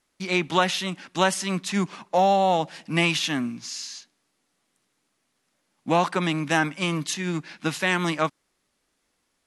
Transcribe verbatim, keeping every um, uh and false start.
a blessing, blessing to all nations, welcoming them into the family of